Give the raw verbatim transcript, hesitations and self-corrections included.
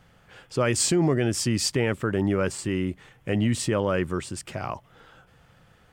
So I assume we're going to see Stanford and U S C and U C L A versus Cal.